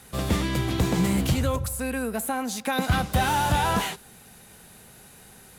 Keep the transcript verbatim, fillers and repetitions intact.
ねえ既読スルーがさんじかんあったら